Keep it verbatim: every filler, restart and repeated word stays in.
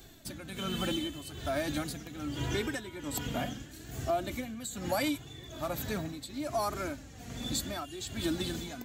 secretary के level पर delegate हो सकता है, जॉइंट सेक्रेटरी के लेवल पे भी डेलीगेट हो सकता है, लेकिन इनमें सुनवाई हर हफ्ते होनी चाहिए और इसमें आदेश भी जल्दी जल्दी आने